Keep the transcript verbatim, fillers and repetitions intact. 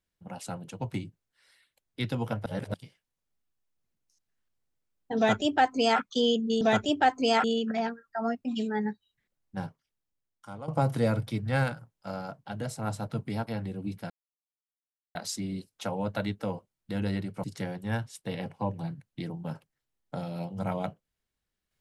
merasa mencukupi, itu bukan patriarki. Berarti patriarki di berarti patriarki bayangan kamu itu gimana? Nah, kalau patriarkinya uh, ada salah satu pihak yang dirugikan. Nah, si cowok tadi tuh dia udah jadi profesi, ceweknya stay at home kan, di rumah uh, ngerawat